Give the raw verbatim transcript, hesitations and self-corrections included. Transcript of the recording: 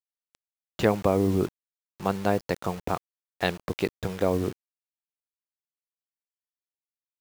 Tiong Bahru Road, Mandai Tekong Park, and Bukit Tunggal Road.